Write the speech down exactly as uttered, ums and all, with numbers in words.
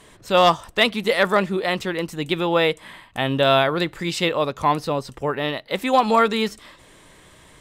So thank you to everyone who entered into the giveaway, and uh, I really appreciate all the comments and all the support. And if you want more of these,